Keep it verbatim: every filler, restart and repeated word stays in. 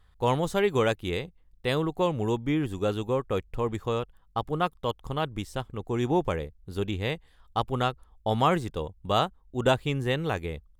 কৰ্মচাৰীগৰাকীয়ে তেওঁলোকৰ মুৰব্বীৰ যোগাযোগৰ তথ্যৰ বিষয়ত আপোনাক তৎক্ষণাত বিশ্বাস নকৰিবও পাৰে যদিহে আপোনাক অমাৰ্জিত বা উদাসীন যেন লাগে।